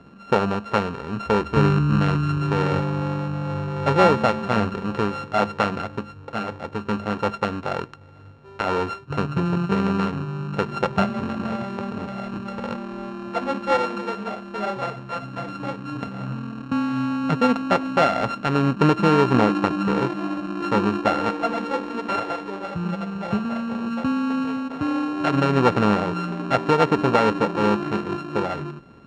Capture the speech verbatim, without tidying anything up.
formal training, so it really makes uh, as well as that challenging, because I've done that with uh, at different times I've done both. I was thinking of doing and then take a step back and then make I think at first, I mean, the materials are more expensive, so there's that. I'm mainly working on those. I feel like it's a way of what they all choose to like